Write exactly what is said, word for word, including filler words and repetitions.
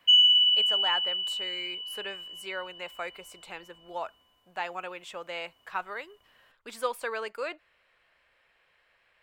it's allowed them to sort of zero in their focus in terms of what they want to ensure they're covering, which is also really good.